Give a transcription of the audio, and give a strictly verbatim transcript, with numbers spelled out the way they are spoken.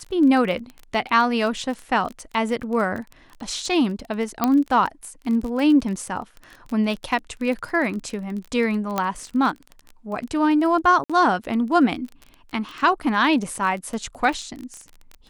must be noted that Alyosha felt, as it were, ashamed of his own thoughts and blamed himself when they kept reoccurring to him during the last month. What do I know about love and woman, and how can I decide such questions?